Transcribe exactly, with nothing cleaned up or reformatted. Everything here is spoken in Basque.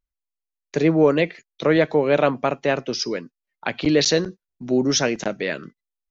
Tribu honek Troiako Gerran parte hartu zuen, Akilesen buruzagitzapean.